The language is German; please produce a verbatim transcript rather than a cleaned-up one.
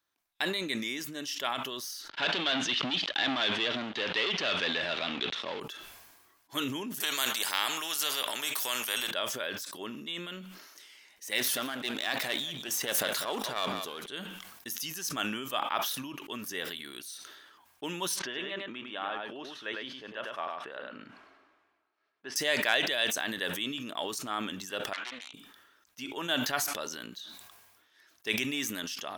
An den genesenen Status hatte man sich nicht einmal während der Delta-Welle herangetraut. Und nun will man die harmlosere Omikron-Welle dafür als Grund nehmen? Selbst wenn man dem R K I bisher vertraut haben sollte, ist dieses Manöver absolut unseriös und muss dringend medial großflächig hinterfragt werden. Bisher galt er als eine der wenigen Ausnahmen in dieser Pandemie, die unantastbar sind. Der genesenen Status.